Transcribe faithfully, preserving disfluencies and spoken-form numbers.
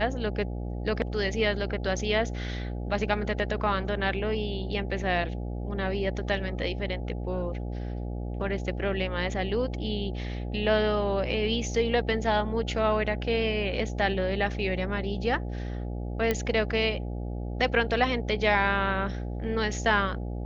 lo que, lo que tú decías, lo que tú hacías, básicamente te tocó abandonarlo y, y empezar una vida totalmente diferente por, por este problema de salud. Y lo he visto y lo he pensado mucho ahora que está lo de la fiebre amarilla, pues creo que de pronto la gente ya no está